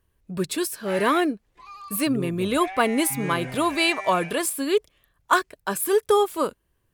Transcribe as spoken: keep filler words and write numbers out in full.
بہٕ چھس حیران ز مےٚ میلیوو پننس مایکروویو آرڈرس سۭتۍ اکھ اصل تحفہٕ۔